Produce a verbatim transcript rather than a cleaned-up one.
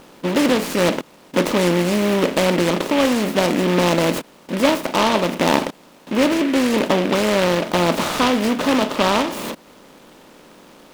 leadership between you and the employees that you manage, just all of that. Really being aware of how you come across